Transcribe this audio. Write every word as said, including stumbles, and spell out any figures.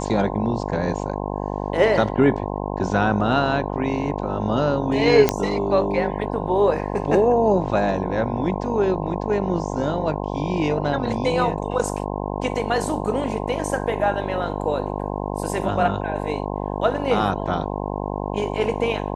senhora, que música é essa? É. Sabe Creep? Cause I'm a creep, I'm a weirdo. Sei, sei qual que é, muito boa. Pô, velho, é muito, muito emoção aqui, eu na Não, minha. Mas tem algumas que, que tem, mas o grunge tem essa pegada melancólica, se você for parar pra ver. Olha nele. Ah, tá. Ele tem